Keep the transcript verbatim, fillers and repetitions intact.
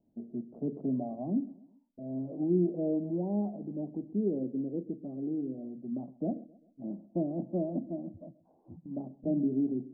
C'est très très marrant. Euh, oui, euh, moi, de mon côté, euh, j'aimerais te parler euh, de Martin. Martin de Rire.